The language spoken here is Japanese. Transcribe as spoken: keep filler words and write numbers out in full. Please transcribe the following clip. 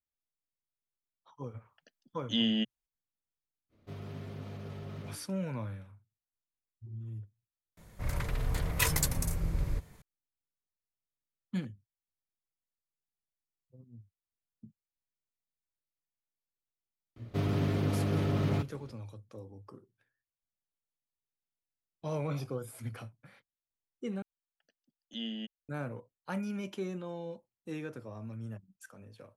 はい。はいはい。いい、あ、そうなんや。うん。うんうん。うん。それ見たことなかったわ、僕。ああ、マジか、おすすめか。え、ななんやろ、アニメ系の映画とかはあんま見ないんですかね、じゃあ。